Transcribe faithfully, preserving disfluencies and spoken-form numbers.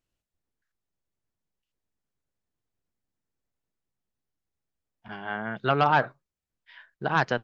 อ่าแล้วเราอาจเราอาจจะ